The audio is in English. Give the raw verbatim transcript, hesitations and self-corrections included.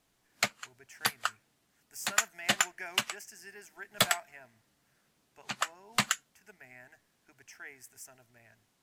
will betray me. The Son of Man will go just as it is written about him. But woe to the man who betrays the Son of Man.